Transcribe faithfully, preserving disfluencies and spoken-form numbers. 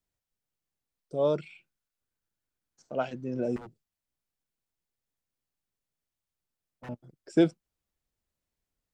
طار صلاح الدين الأيوبي. كسبت.